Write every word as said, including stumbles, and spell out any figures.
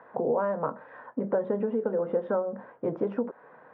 国外嘛，你本身就是一个留学生，也接触